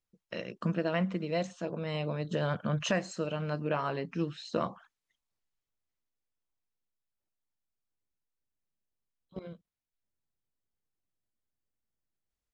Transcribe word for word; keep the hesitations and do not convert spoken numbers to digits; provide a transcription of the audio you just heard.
è completamente diversa come, come genere, non c'è sovrannaturale, giusto? Mm.